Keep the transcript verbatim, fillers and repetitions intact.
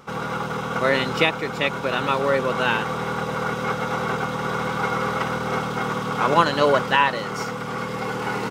or an injector tick, but I'm not worried about that. I want to know what that is.